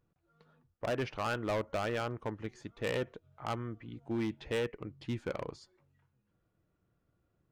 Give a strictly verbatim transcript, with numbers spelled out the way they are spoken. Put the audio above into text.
Beide strahlen laut Dayan Komplexität, Ambiguität und Tiefe aus.